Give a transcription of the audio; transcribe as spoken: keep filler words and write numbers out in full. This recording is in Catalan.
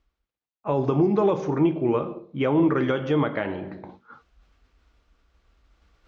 Al damunt de la fornícula hi ha un rellotge mecànic.